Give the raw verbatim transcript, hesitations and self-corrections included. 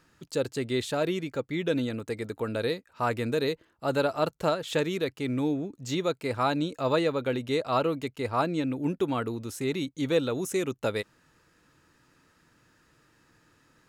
ಚರ್ಚೆಗೆ ಶಾರೀರಿಕ ಪೀಡನೆಯನ್ನು ತೆಗೆದುಕೊಂಡರೆ, ಹಾಗೆಂದರೆ ಅದರ ಅರ್ಥ ಶರೀರಕ್ಕೆ ನೋವು, ಜೀವಕ್ಕೆ ಹಾನಿ, ಅವಯವಗಳಿಗೆ, ಆರೋಗ್ಯಕ್ಕೆ ಹಾನಿಯನ್ನು ಉಂಟುಮಾಡುವುದು ಸೇರಿ ಇವೆಲ್ಲವೂ ಸೇರುತ್ತವೆ.